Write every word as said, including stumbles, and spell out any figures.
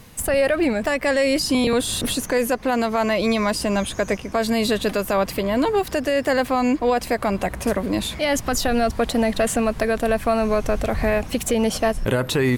Co je robimy. Tak, ale jeśli już wszystko jest zaplanowane i nie ma się na przykład takich ważnej rzeczy do załatwienia, no bo wtedy telefon ułatwia kontakt również. Jest potrzebny odpoczynek czasem od tego telefonu, bo to trochę fikcyjny świat. Raczej